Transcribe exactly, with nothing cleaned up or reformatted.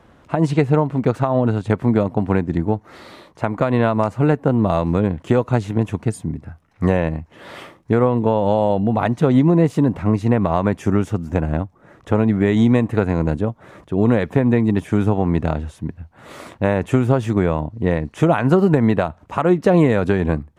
한식의 새로운 품격 상황원에서 제품 교환권 보내드리고 잠깐이나마 설렜던 마음을 기억하시면 좋겠습니다. 네. 이런 거, 어, 뭐 많죠. 이문혜 씨는 당신의 마음에 줄을 서도 되나요? 저는 왜 이 멘트가 생각나죠? 저 오늘 에프엠 댕진에 줄 서봅니다 하셨습니다. 예, 줄 서시고요. 예, 줄 안 서도 됩니다. 바로 입장이에요, 저희는.